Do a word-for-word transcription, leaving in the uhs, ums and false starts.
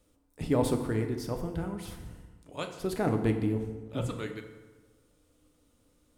He also created cell phone towers. What? So it's kind of a big deal. That's a big deal.